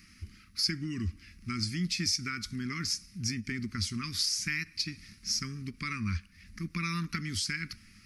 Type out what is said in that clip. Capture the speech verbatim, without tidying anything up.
O seguro, das vinte cidades com melhor desempenho educacional, sete são do Paraná. Então, o Paraná no caminho certo.